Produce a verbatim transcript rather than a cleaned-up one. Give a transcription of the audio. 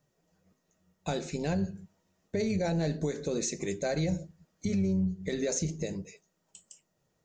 Al final, Pei gana el puesto de secretaria y Lin el de asistente.